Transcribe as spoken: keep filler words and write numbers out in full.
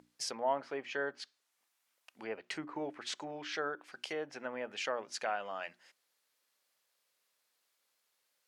some long sleeve shirts. We have a Too Cool for School shirt for kids, and then we have the Charlotte Skyline.